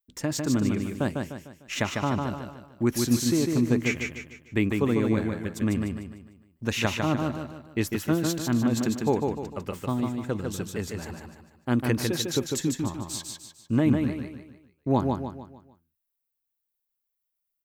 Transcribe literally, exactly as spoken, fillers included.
testimony of faith, shahada, with sincere conviction, being fully aware of its meaning. The shahada is the first and most important of the five pillars of Islam, and consists of two parts, namely, one.